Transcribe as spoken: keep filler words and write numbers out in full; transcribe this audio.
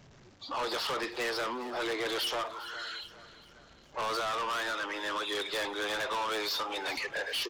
ahogy a Fradit nézem, elég erős a, az állománya, nem hinném, hogy ők gyengülnének, ahol viszont mindenképp erős.